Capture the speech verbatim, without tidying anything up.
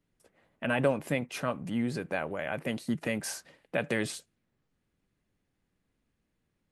And I don't think Trump views it that way. I think he thinks that there's